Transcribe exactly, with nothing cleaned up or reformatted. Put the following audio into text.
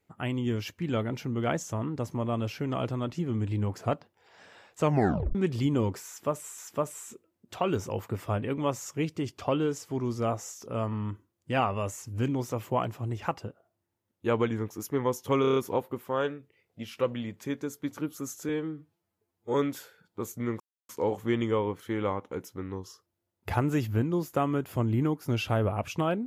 einige Spieler ganz schön begeistern, dass man da eine schöne Alternative mit Linux hat. Sag mal, mit Linux, was, was Tolles aufgefallen? Irgendwas richtig Tolles, wo du sagst, ähm, ja, was Windows davor einfach nicht hatte? Ja, bei Linux ist mir was Tolles aufgefallen. Die Stabilität des Betriebssystems und dass Linux auch weniger Fehler hat als Windows. Kann sich Windows damit von Linux eine Scheibe abschneiden?